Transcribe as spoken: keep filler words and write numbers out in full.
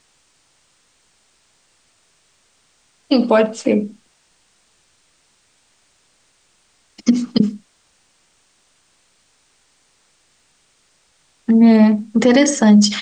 Sim, pode ser. É, interessante.